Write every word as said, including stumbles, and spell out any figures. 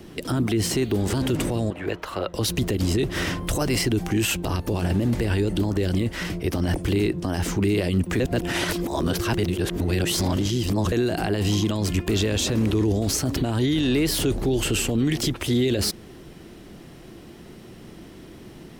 Un blessé dont vingt-trois ont dû être hospitalisés, trois décès de plus par rapport à la même période l'an dernier, et d'en appeler dans la foulée à une pluie. On me rappelle du à la vigilance du P G H M d'Oloron-Sainte-Marie, les secours se sont multipliés la